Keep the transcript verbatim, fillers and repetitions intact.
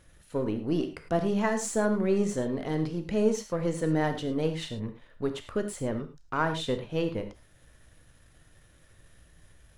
fully weak, but he has some reason, and he pays for his imagination, which puts him, I should hate it,